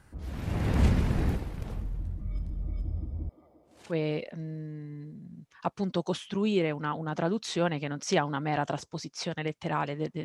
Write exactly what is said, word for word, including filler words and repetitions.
Mh, appunto costruire una, una traduzione che non sia una mera trasposizione letterale de, de,